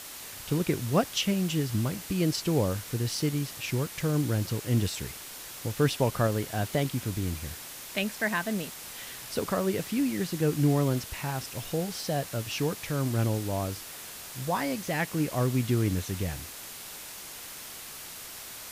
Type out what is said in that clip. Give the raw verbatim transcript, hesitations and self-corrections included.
to look at what changes might be in store for the city's short-term rental industry. Well, first of all, Carly, uh, thank you for being here. Thanks for having me. So, Carly, a few years ago, New Orleans passed a whole set of short-term rental laws. Why exactly are we doing this again?